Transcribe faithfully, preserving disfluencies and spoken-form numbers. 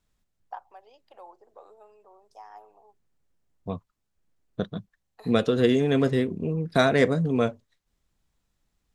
Tập mà riết cái đùi cho nó bự hơn đùi con trai mà. Wow. Thật mà tôi thấy nếu mà thế cũng khá đẹp á, nhưng mà